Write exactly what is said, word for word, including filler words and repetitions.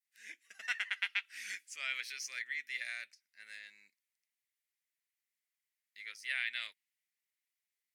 So I was just like, read the ad, and then he goes, yeah, I know.